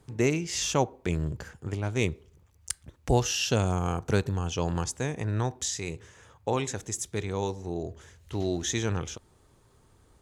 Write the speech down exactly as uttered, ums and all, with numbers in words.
day shopping, δηλαδή πώς α, προετοιμαζόμαστε εν ώψη όλης αυτής της περίοδου του seasonal shopping.